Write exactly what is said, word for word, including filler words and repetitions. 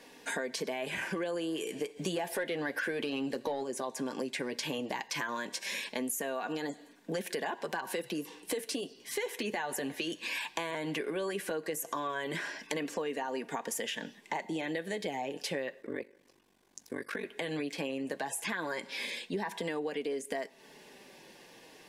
heard today. Really, the, the effort in recruiting, the goal is ultimately to retain that talent. And so I'm going to lift it up about fifty thousand feet and really focus on an employee value proposition. At the end of the day, to re recruit and retain the best talent, you have to know what it is that